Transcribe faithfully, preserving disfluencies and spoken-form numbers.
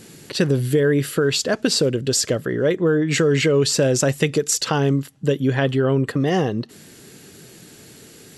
to the very first episode of Discovery, right? Where Georgiou says, I think it's time that you had your own command.